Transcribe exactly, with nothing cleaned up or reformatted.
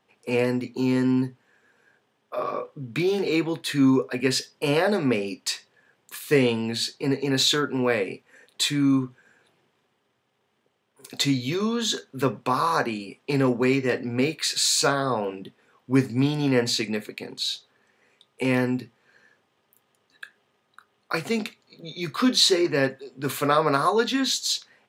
and in uh, being able to, I guess, animate things in, in a certain way, to, to use the body in a way that makes sound with meaning and significance. And I think you could say that the phenomenologists